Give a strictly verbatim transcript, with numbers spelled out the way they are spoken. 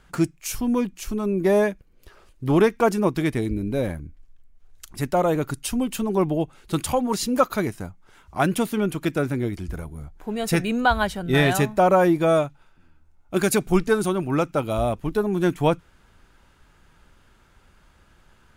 그 춤을 추는 게 노래까지는 어떻게 되어 있는데 제 딸아이가 그 춤을 추는 걸 보고 전 처음으로 심각하게 했어요. 안 췄으면 좋겠다는 생각이 들더라고요. 보면서 제, 민망하셨나요? 예, 제 딸아이가 그러니까 제가 볼 때는 전혀 몰랐다가 볼 때는 그냥 좋았